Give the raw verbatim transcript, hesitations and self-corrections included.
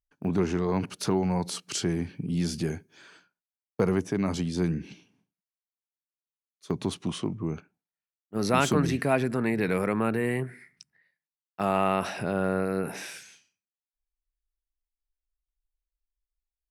udržel celou noc při jízdě. Pervitin řízení. Co to způsobuje? No zákon Působí. říká, že to nejde dohromady a e,